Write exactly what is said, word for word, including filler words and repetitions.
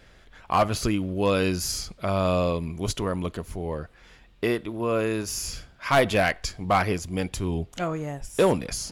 obviously was, um, what's the word I'm looking for? It was hijacked by his mental oh, yes. illness.